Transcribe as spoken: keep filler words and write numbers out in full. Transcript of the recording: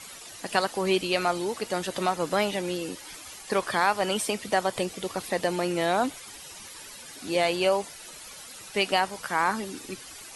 aquela correria maluca, então já tomava banho, já me trocava, nem sempre dava tempo do café da manhã. E aí eu pegava o carro e